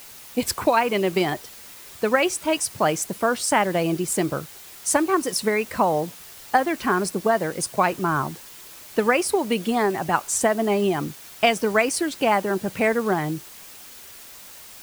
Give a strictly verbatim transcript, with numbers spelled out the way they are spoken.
It's quite an event. The race takes place the first Saturday in December. Sometimes it's very cold. Other times the weather is quite mild. The race will begin about seven a m As the racers gather and prepare to run,